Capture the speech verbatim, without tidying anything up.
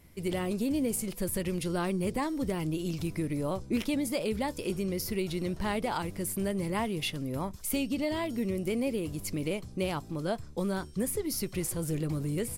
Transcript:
Edilen yeni nesil tasarımcılar neden bu denli ilgi görüyor? Ülkemizde evlat edinme sürecinin perde arkasında neler yaşanıyor? Sevgililer gününde nereye gitmeli, ne yapmalı, ona nasıl bir sürpriz hazırlamalıyız?